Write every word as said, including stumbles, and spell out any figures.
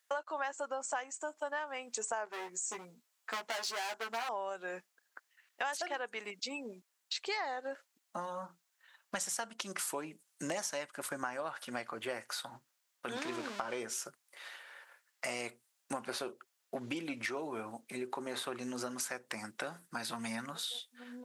ela começa a dançar instantaneamente, sabe? Assim, contagiada na hora. Eu acho sabe... que era Billie Jean. Acho que era. Oh. Mas você sabe quem que foi, nessa época, foi maior que Michael Jackson? Por incrível hum. que pareça. É uma pessoa... O Billy Joel, ele começou ali nos anos setenta, mais ou menos.